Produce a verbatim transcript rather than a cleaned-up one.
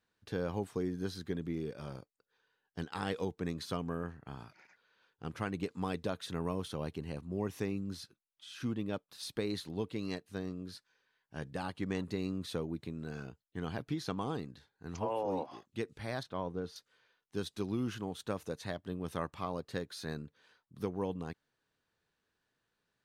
to hopefully this is going to be a, an eye-opening summer. Uh, I'm trying to get my ducks in a row so I can have more things shooting up to space, looking at things, uh, documenting, so we can, uh, you know, have peace of mind and hopefully oh. get past all this, this delusional stuff that's happening with our politics and the world not